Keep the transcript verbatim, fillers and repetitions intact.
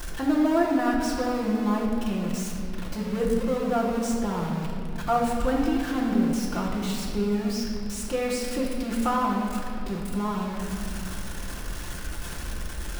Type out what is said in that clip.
And the Lord Maxwell in light case did with Will Douglas die. Of twenty hundred Scottish spears, scarce fifty-five did fly.